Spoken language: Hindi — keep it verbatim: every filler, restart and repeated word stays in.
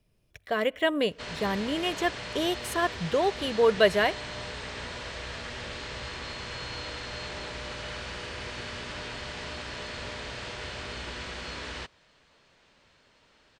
कार्यक्रम में यान्नी ने जब एक साथ दो कीबोर्ड बजाए